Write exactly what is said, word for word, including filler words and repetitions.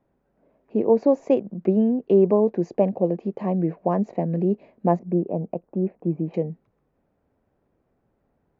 He also said being able to spend quality time with one's family must be an active decision.